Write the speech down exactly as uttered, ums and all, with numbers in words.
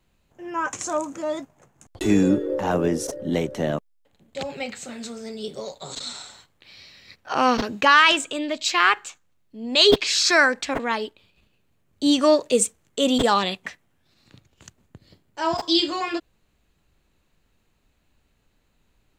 Not so good. Two hours later. Don't make friends with an eagle. Ugh. Uh, guys in the chat, make sure to write, eagle is idiotic. Oh, eagle in the